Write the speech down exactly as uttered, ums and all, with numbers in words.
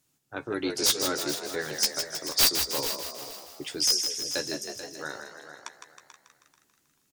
I've already described the appearance of a colossal bulb, which was embedded in the ground.